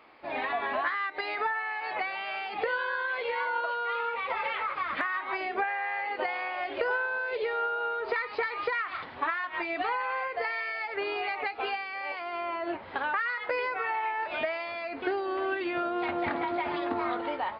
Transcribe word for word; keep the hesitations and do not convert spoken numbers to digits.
Happy birthday to you. Happy birthday to you. Cha cha cha. Happy birthday, dear Ezequiel. Happy birthday to you.